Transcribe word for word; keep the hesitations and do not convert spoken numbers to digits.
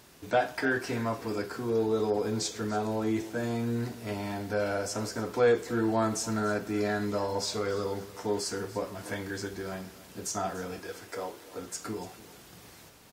Betker came up with a cool little instrumental-y thing, and uh, so I'm just going to play it through once, and then at the end I'll show you a little closer of what my fingers are doing. It's not really difficult, but it's cool.